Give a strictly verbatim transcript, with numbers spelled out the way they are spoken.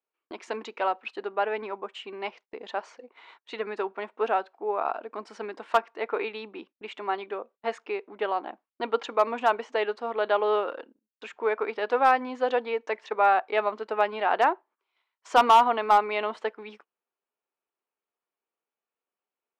Jak jsem říkala, prostě to barvení obočí, nechty, řasy. Přijde mi to úplně v pořádku a dokonce se mi to fakt jako i líbí, když to má někdo hezky udělané. Nebo třeba možná by se tady do tohohle dalo trošku jako i tetování zařadit, tak třeba já mám tetování ráda. Sama ho nemám jenom z takových